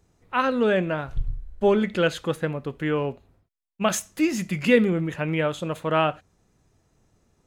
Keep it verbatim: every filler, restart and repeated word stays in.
Άλλο ένα πολύ κλασικό θέμα το οποίο μαστίζει την gaming μηχανία όσον αφορά